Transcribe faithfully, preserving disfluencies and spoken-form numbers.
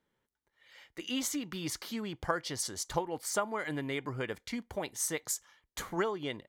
The E C B's Q E purchases totaled somewhere in the neighborhood of two point six trillion